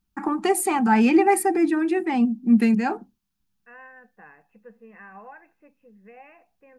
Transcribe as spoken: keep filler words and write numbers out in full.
acontecendo. Aí ele vai saber de onde vem, entendeu? Ah, tá. Tipo assim, a hora que você estiver